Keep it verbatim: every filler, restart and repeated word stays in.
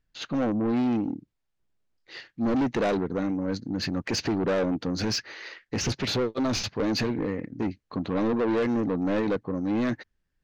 Es como muy, no literal, ¿verdad? No es, no- sino que es figurado. Entonces, estas personas pueden ser, eh, de- controlando el gobierno, los medios, la economía,